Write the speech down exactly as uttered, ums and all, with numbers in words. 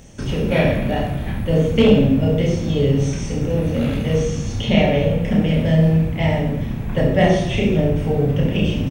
Together, that the theme of this year's symposium is caring, commitment, and the best treatment for the patient.